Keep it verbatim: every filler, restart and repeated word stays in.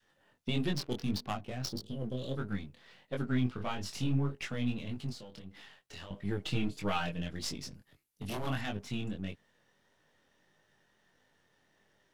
The Invincible Teams podcast is powered by Evergreen. Evergreen provides teamwork, training, and consulting to help your team thrive in every season. If you want to have a team that makes